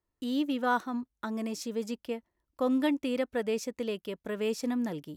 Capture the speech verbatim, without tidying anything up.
ഈ വിവാഹം അങ്ങനെ ശിവജിക്ക് കൊങ്കൺ തീരപ്രദേശത്തിലേക്ക് പ്രവേശനം നൽകി.